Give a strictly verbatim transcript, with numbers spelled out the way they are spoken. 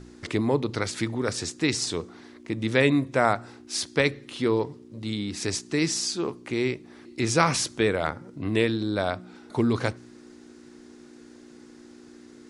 in qualche modo trasfigura se stesso, che diventa specchio di se stesso, che esaspera nel collocazione